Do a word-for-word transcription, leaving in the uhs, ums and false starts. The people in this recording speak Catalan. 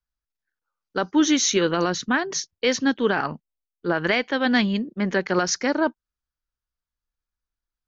La posició de les mans és natural, la dreta beneint mentre que l'esquerra